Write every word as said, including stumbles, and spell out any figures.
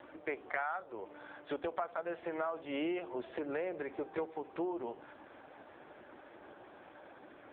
pecado, se o teu passado é sinal de erro, se lembre que o teu futuro